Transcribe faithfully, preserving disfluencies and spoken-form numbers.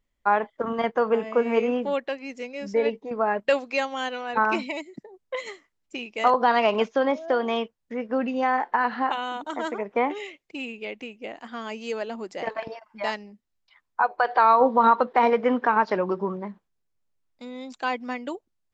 और तुमने तो बिल्कुल हाय मेरी फोटो खींचेंगे उसमें, दिल की बात। डुबकियां मार मार के। हाँ। ठीक है। और वो गाना गाएंगे, सोने सोने सी गुड़िया आहा, हाँ। ऐसे करके। ठीक है ठीक है, हाँ ये वाला हो चलो, जाएगा। ये हो गया। डन। अब बताओ, वहां पर पहले दिन कहाँ चलोगे घूमने? काठमांडू।